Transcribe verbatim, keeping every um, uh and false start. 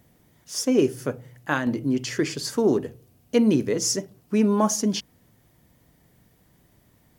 safe and nutritious food. In Nevis, we must ensure